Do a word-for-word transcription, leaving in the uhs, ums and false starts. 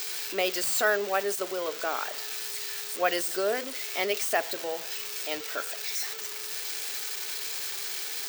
may discern what is the will of God, what is good and acceptable and perfect.